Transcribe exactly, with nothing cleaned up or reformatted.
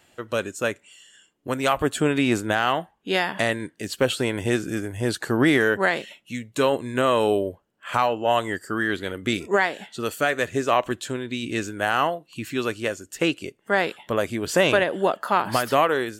but it's like when the opportunity is now, yeah, and especially in his in his career, right, you don't know how long your career is going to be. Right. So the fact that his opportunity is now, he feels like he has to take it. Right. But like he was saying. But at what cost? My daughter is